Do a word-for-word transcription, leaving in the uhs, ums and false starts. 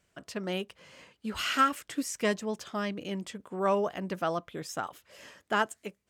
to make, you have to schedule time in to grow and develop yourself. That's